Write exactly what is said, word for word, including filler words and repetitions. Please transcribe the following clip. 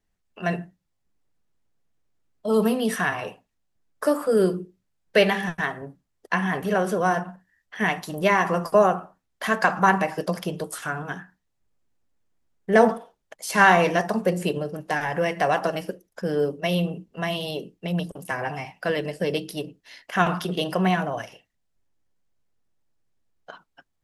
มันเออไม่มีขายก็คือเป็นอาหารอาหารที่เรารู้สึกว่าหากินยากแล้วก็ถ้ากลับบ้านไปคือต้องกินทุกครั้งอ่ะแล้วใช่แล้วต้องเป็นฝีมือคุณตาด้วยแต่ว่าตอนนี้คือคือไม่ไม่ไม่มีคุณตาแล้วไงก็เลยไม่เคยได้กินทำกินเองก็ไม่อร่อย